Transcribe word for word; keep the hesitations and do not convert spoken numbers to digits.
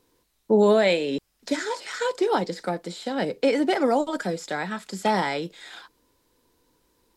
Boy, how do, how do I describe the show? It is a bit of a roller coaster, I have to say.